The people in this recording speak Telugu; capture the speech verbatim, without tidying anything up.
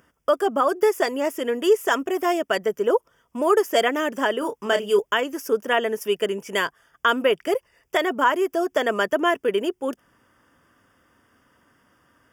ఒక బౌద్ధ సన్యాసి నుండి సంప్రదాయ పద్ధతిలో మూడు శరణార్థాలు మరియు ఐదు సూత్రాలను స్వీకరించిన అంబేడ్కర్ తన భార్యతో తన మతమార్పిడిని పూర్తి.